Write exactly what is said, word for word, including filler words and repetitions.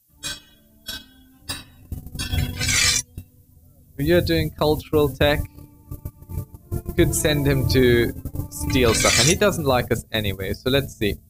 You're doing cultural tech. Could send him to steal stuff, and he doesn't like us anyway, so let's see.